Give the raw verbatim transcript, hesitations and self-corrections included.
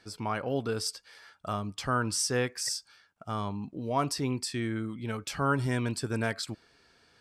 My oldest um, turned six, um, wanting to, you know, turn him into the next